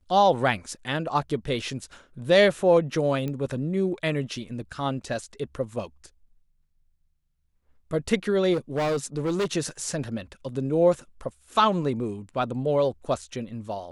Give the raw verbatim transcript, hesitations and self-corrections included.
All ranks and occupations therefore joined with a new energy in the contest it provoked. Particularly was the religious sentiment of the North profoundly moved by the moral question involved.